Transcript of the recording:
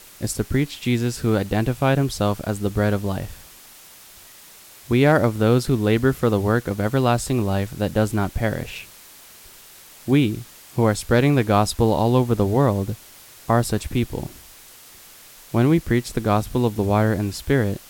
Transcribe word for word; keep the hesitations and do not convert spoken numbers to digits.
is to preach Jesus, who identified himself as the bread of life. We are of those who labor for the work of everlasting life that does not perish. We, who are spreading the gospel all over the world, are such people. When we preach the gospel of the water and the Spirit,